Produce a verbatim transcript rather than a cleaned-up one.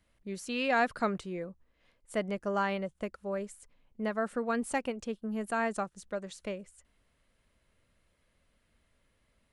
"You see, I've come to you," said Nikolai in a thick voice, never for one second taking his eyes off his brother's face.